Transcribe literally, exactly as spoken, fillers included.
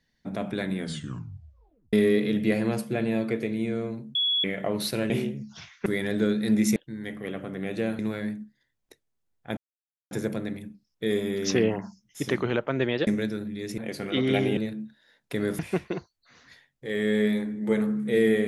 Tanta planeación. Eh, el viaje más planeado que he tenido, eh, a Australia, fui en el do- en diciembre, me cogió la pandemia ya, nueve antes de pandemia. Sí. Eh, ¿Y te cogió sí, la pandemia ya? diciembre de dos mil diecinueve, eso no lo Y planeé, que me... Eh, bueno, eh,